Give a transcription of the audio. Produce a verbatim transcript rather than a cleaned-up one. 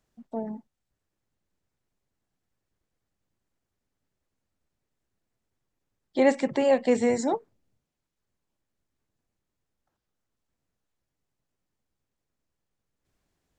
Pues, ¿quieres que te diga qué es eso?